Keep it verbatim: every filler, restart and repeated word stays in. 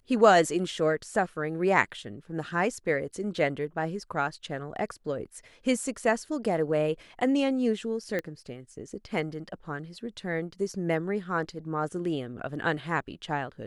He was, in short, suffering reaction from the high spirits engendered by his cross-channel exploits, his successful getaway, and the unusual circumstances attendant upon his return to this memory-haunted mausoleum of an unhappy childhood.